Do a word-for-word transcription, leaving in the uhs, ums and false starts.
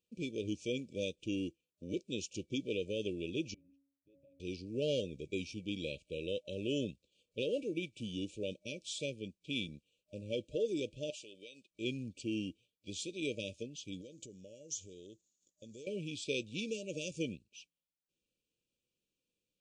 people who think that to witness to people of other religions is wrong, that they should be left al- alone. But I want to read to you from Acts seventeen, and how Paul the Apostle went into the city of Athens. He went to Mars Hill, and there he said, Ye men of Athens,